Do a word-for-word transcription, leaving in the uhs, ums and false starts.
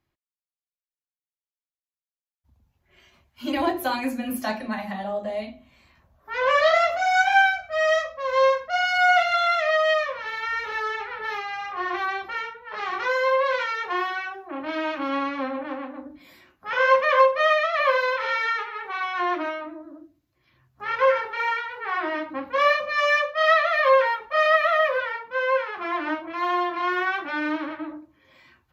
You know what song has been stuck in my head all day?